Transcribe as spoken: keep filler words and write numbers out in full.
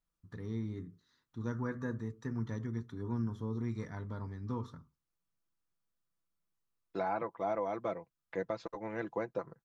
Trey, ¿tú te acuerdas de este muchacho que estudió con nosotros y que Álvaro Mendoza? Claro, claro, Álvaro. ¿Qué pasó con él? Cuéntame.